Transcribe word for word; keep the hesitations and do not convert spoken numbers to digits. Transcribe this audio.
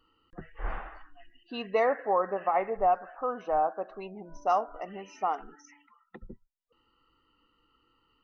He therefore divided up Persia between himself and his sons.